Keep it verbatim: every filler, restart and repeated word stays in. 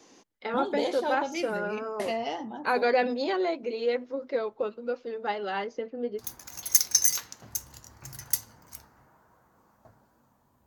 É uma Não deixa ela viver. perturbação. É, mas Agora, a minha alegria é porque eu, quando meu filho vai lá, ele sempre me diz